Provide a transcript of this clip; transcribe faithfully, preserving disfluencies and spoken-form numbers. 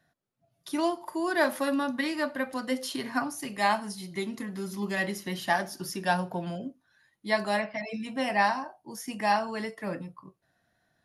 Que loucura! Foi uma briga para poder tirar os cigarros de dentro dos lugares fechados, o cigarro comum, e agora querem liberar o cigarro eletrônico.